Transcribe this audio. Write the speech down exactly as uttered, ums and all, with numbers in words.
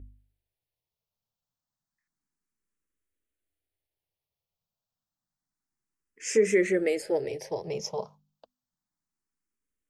是是是，没错没错没错。